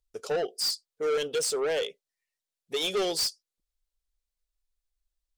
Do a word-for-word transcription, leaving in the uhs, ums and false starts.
the Colts, who are in disarray. The Eagles